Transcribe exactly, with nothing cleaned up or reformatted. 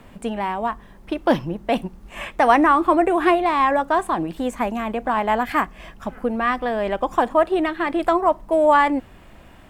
จริงแล้วอ่ะพี่เปิดไม่เป็นแต่ว่าน้องเขามาดูให้แล้วแล้วก็สอนวิธีใช้งานเรียบร้อยแล้วล่ะค่ะขอบคุณมากเลยแล้วก็ขอโทษทีนะคะที่ต้องรบกวน